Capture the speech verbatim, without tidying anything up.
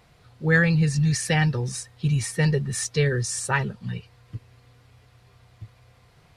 Wearing his new sandals, he descended the stairs silently.